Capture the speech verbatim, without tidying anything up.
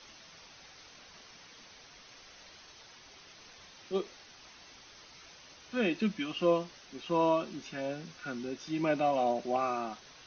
我对，就比如说你说以前肯德基、麦当劳，哇，